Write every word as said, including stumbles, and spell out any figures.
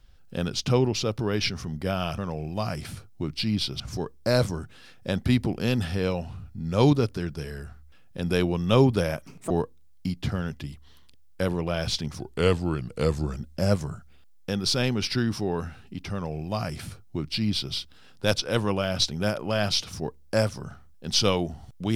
and it's total separation from God, eternal life with Jesus forever. And people in hell know that they're there, and they will know that for eternity, everlasting, forever and ever and ever. And the same is true for eternal life with Jesus. That's everlasting. That lasts forever. And so we